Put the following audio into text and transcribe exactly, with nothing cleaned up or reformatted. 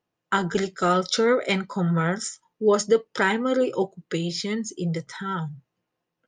Agriculture and commerce was the primary occupations in the town.